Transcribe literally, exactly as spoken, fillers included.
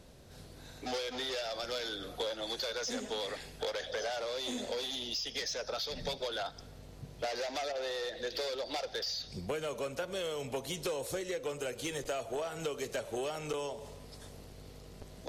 Buen día, Manuel. Bueno, muchas gracias por, por esperar. Hoy hoy sí que se atrasó un poco la, la llamada de, de todos los martes. Bueno, contame un poquito, Ofelia, contra quién estás jugando, qué estás jugando.